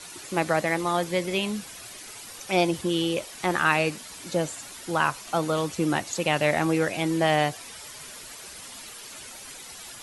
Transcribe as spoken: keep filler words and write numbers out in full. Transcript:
my brother-in-law was visiting, and he and I just laughed a little too much together. And we were in the